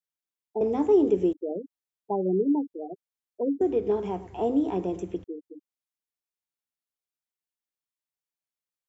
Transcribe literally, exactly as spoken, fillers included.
Another individual, by the name of Webb, also did not have any identification.